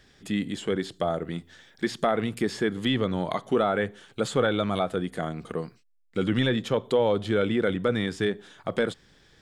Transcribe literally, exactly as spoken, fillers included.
i suoi risparmi, risparmi che servivano a curare la sorella malata di cancro. Dal duemiladiciotto a oggi la lira libanese ha perso